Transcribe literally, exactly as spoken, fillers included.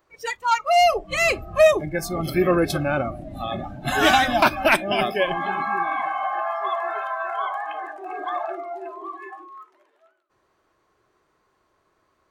Projectile, woo! Yay! Woo! And guess who owns Viva Rachel Maddow? Um, yeah, I know. Okay.